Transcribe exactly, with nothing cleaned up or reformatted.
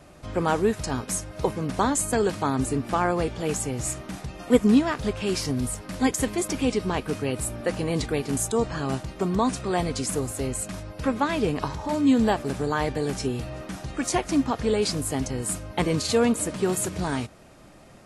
from our rooftops, or from vast solar farms in faraway places. With new applications, like sophisticated microgrids that can integrate and store power from multiple energy sources, providing a whole new level of reliability, protecting population centers, and ensuring secure supply.